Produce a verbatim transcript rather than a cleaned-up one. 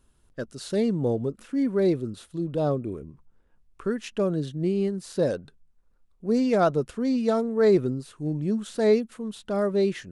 At the same moment three ravens flew down to him, perched on his knee, and said, "We are the three young ravens whom you saved from starvation.